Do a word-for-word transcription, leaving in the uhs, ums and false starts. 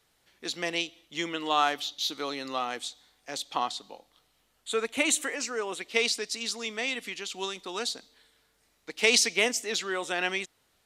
as many human lives, civilian lives, as possible. So the case for Israel is a case that's easily made if you're just willing to listen. The case against Israel's enemies